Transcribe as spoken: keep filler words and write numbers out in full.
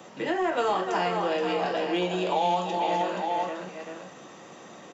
We don't have a lot of time where we are like really all together.